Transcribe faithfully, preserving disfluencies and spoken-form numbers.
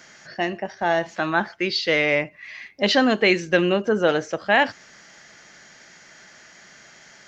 לכן ככה שמחתי שיש לנו את ההזדמנות הזו לשוחח.